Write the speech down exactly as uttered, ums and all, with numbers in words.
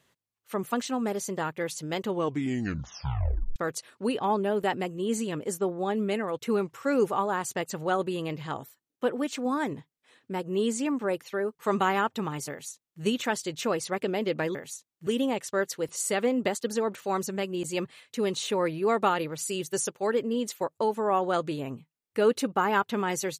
From functional medicine doctors to mental well-being experts, we all know that magnesium is the one mineral to improve all aspects of well-being and health. But which one? Magnesium Breakthrough from Bioptimizers, the trusted choice recommended by leading experts with seven best-absorbed forms of magnesium to ensure your body receives the support it needs for overall well-being. Go to bioptimizers